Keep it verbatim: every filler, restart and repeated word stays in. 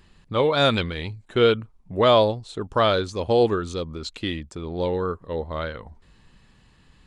No enemy could well surprise the holders of this key to the lower Ohio.